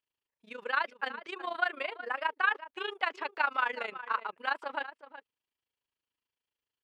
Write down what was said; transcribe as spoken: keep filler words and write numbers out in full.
युवराज अंतिम ओवर में लगातार तीन टा छक्का मारलनि आ अपना सभक